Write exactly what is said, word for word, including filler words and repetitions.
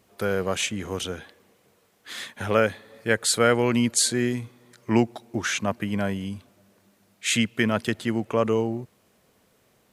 té vaší hoře. Hle, jak svévolníci luk už napínají, šípy na tětivu kladou,